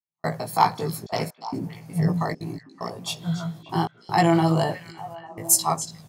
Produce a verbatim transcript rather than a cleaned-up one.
effective life if you're partying in college. Uh-huh. Um, I don't know that it's talked